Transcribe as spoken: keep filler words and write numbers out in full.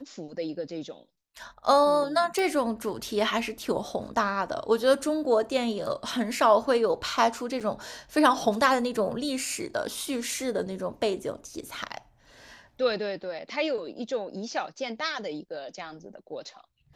服的一个这种。嗯、呃，那这种主题还是挺宏大的。我觉得中国电影很少会有拍出这种非常宏大的那种历史的叙事的那种背景题材。对对对，它有一种以小见大的一个这样子的过程。